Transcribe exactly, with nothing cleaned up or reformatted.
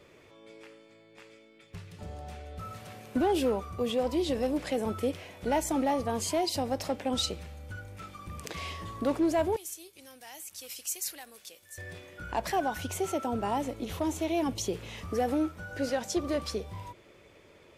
Bonjour, aujourd'hui je vais vous présenter l'assemblage d'un siège sur votre plancher. Donc nous avons ici une embase qui est fixée sous la moquette. Après avoir fixé cette embase, il faut insérer un pied. Nous avons plusieurs types de pieds.